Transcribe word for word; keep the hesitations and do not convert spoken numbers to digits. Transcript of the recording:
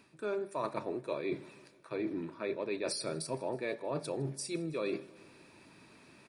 僵化嘅恐懼，佢唔係我哋日常所講嘅嗰一種尖銳。